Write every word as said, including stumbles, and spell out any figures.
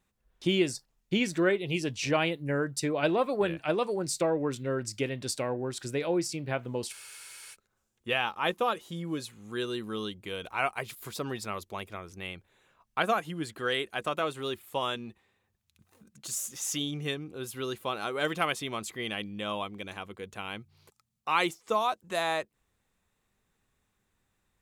he is he's great, and he's a giant nerd too. I love it when yeah. I love it when Star Wars nerds get into Star Wars because they always seem to have the most. F- yeah, I thought he was really really good. I, I for some reason I was blanking on his name. I thought he was great. I thought that was really fun. Just seeing him, it was really fun. I, every time I see him on screen, I know I'm gonna have a good time. I thought that